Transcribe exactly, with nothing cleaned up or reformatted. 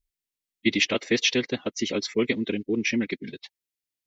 Wie die Stadt feststellte, hat sich als Folge unter dem Boden Schimmel gebildet.